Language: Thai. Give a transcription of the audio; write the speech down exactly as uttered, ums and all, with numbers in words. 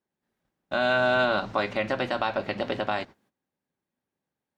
เออปล่อยแขนจะไปสบายปล่อยแขนจะไปสบาย